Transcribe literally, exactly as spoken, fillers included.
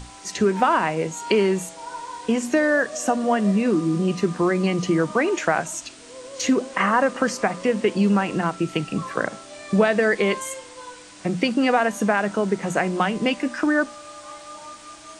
to advise is, is there someone new you need to bring into your brain trust to add a perspective that you might not be thinking through? Whether it's, I'm thinking about a sabbatical because I might make a career